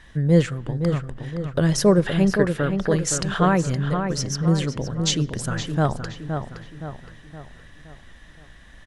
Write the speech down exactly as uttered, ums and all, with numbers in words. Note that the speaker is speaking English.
Miserable, miserable, miserable, but I sort of hankered for a place to hide in that was as miserable and cheap as I felt.